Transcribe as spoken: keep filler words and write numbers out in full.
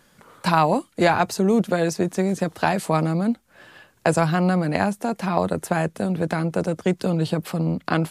Tao, ja, absolut, weil das Witzige ist, ich habe drei Vornamen. Also Hanna mein erster, Tao der zweite und Vedanta der dritte. Und ich habe von Anfang